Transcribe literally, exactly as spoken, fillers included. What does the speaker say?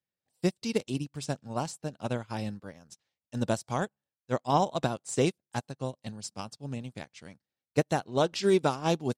fifty to eighty percent less than other high-end brands. And the best part? They're all about safe, ethical, and responsible manufacturing. Get that luxury vibe with